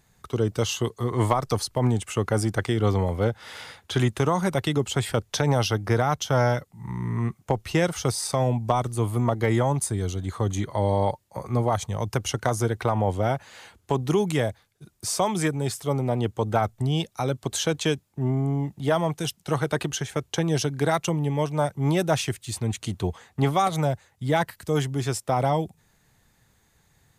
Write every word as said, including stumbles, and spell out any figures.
której też warto wspomnieć przy okazji takiej rozmowy, czyli trochę takiego przeświadczenia, że gracze mm, po pierwsze są bardzo wymagający, jeżeli chodzi o, no właśnie, o te przekazy reklamowe, po drugie są z jednej strony na nie podatni, ale po trzecie mm, ja mam też trochę takie przeświadczenie, że graczom nie można, nie da się wcisnąć kitu. Nieważne jak ktoś by się starał,